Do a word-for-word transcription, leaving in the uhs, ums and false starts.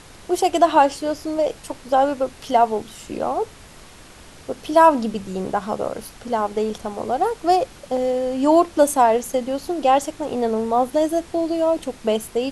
Bu şekilde haşlıyorsun ve çok güzel bir böyle pilav oluşuyor. Böyle pilav gibi diyeyim daha doğrusu. Pilav değil tam olarak ve e, yoğurtla servis ediyorsun. Gerçekten inanılmaz lezzetli oluyor. Çok besleyici.